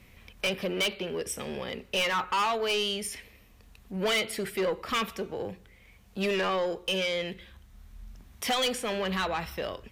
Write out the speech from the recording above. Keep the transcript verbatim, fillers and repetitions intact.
and connecting with someone. And I always wanted to feel comfortable, you know, in telling someone how I felt.